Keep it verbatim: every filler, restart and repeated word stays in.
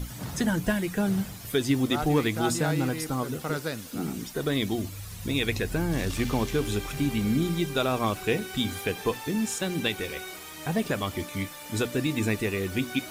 Tu sais, dans le temps à l'école, vous faisiez vos dépôts avec vos cernes dans la petite enveloppe. Hum, c'était bien beau. Mais avec le temps, ce vieux compte-là vous a coûté des milliers de dollars en frais, puis vous ne faites pas une scène d'intérêt. Avec la banque Q, vous obtenez des intérêts élevés et